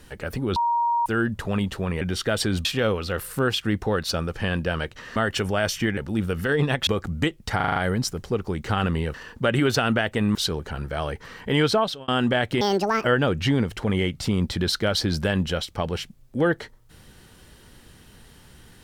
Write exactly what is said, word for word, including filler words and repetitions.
I think it was third, twenty twenty, to discuss his show as our first reports on the pandemic. March of last year, I believe the very next book, Bit Tyrants, the political economy of, but he was on back in Silicon Valley. And he was also on back in, in July, or no, June of twenty eighteen to discuss his then just published work,